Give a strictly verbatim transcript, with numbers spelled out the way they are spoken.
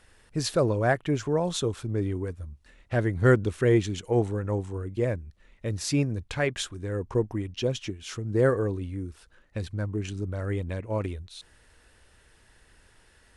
His fellow actors were also familiar with him, having heard the phrases over and over again, and seen the types with their appropriate gestures from their early youth as members of the marionette audience.